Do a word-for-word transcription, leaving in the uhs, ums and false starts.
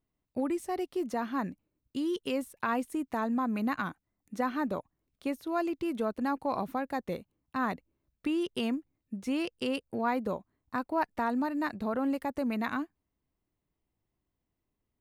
ᱳᱰᱤᱥᱟ ᱨᱮᱠᱤ ᱡᱟᱦᱟᱱ E S I ᱥᱤ ᱛᱟᱞᱢᱟ ᱢᱮᱱᱟᱜᱼᱟ ᱡᱟᱦᱟᱸ ᱫᱚ ᱠᱮᱥᱩᱣᱟᱞᱤᱴᱤ ᱡᱚᱛᱱᱟᱣ ᱠᱚ ᱚᱯᱷᱟᱨ ᱠᱟᱛᱮ ᱟᱨ ᱯᱤᱮᱢᱡᱮᱮᱣᱟᱭ ᱫᱚ ᱟᱠᱚᱣᱟᱜ ᱛᱟᱞᱢᱟ ᱨᱮᱱᱟᱜ ᱫᱷᱚᱨᱚᱱ ᱞᱮᱠᱟᱛᱮ ᱢᱮᱱᱟᱜᱼᱟ ?